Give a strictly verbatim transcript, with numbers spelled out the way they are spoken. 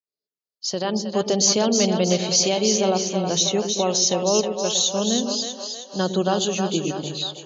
Seran potencialment beneficiaris de la Fundació qualsevol persones naturals o jurídiques.